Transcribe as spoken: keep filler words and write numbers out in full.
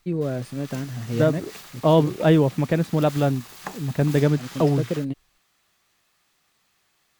ايوه سمعت عنها، هي ده هناك اه ايوه، في مكان اسمه لابلاند. المكان ده جامد انا كنت قوي. فاكر ان